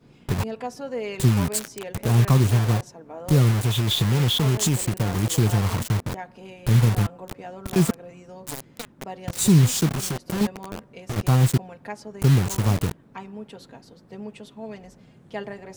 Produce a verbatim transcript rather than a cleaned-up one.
En el caso del joven, si el 然后高度相关。第二个呢，就是什么样的社会秩序在维持了这样的好生活，等等等。这性是不是当然是根本出发点。